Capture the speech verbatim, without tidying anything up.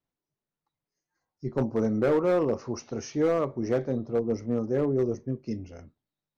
I com podem veure, la frustració ha pujat entre el dos mil deu i el dos mil quinze.